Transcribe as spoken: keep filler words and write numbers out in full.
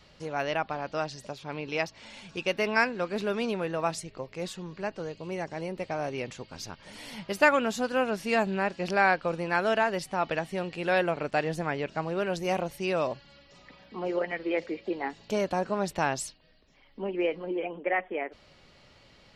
llevadera para todas estas familias y que tengan lo que es lo mínimo y lo básico, que es un plato de comida caliente cada día en su casa. Está con nosotros Rocío Aznar, que es la coordinadora de esta operación Kilo de los Rotarios de Mallorca. Muy buenos días, Rocío. Muy buenos días, Cristina. ¿Qué tal? ¿Cómo estás? Muy bien, muy bien, gracias.